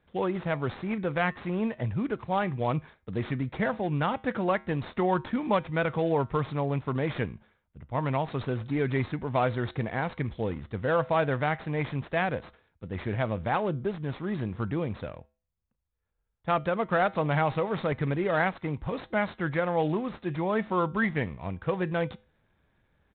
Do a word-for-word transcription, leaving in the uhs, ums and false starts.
employees have received a vaccine and who declined one, but they should be careful not to collect and store too much medical or personal information. The department also says D O J supervisors can ask employees to verify their vaccination status, but they should have a valid business reason for doing so. Top Democrats on the House Oversight Committee are asking Postmaster General Louis DeJoy for a briefing on COVID nineteen.